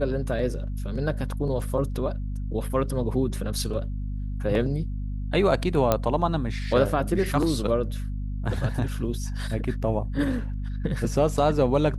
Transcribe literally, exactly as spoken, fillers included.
اللي انت عايزها، فمنك هتكون وفرت وقت ووفرت مجهود في نفس الوقت. فاهمني؟ ايوه اكيد، هو طالما انا مش ودفعت لي مش فلوس شخص. برضه، دفعت لي فلوس. اكيد طبعا. بس هو الصراحه زي ما بقول لك،